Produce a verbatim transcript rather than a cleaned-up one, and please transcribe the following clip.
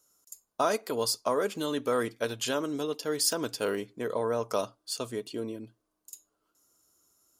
Eicke was originally buried at a German military cemetery near Orelka, Soviet Union.